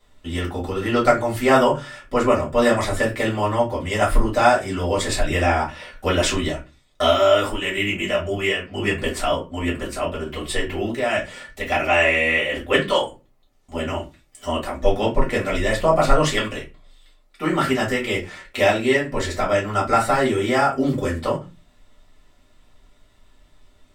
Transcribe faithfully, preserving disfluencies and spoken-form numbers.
y el cocodrilo tan confiado, pues bueno, podíamos hacer que el mono comiera fruta y luego se saliera con la suya. Ah, Julianini, mira, muy bien, muy bien pensado, muy bien pensado, pero entonces tú que te cargas el cuento. Bueno, no, tampoco, porque en realidad esto ha pasado siempre. Tú imagínate que, que alguien pues estaba en una plaza y oía un cuento.